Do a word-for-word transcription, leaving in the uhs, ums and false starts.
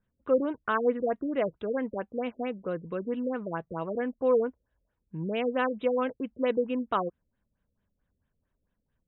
करून आयज रातीं रेस्टॉरंटांतलें हें गजबजिल्लें वातावरण पळोवन मेजार जेवण इतले बेगीन पाव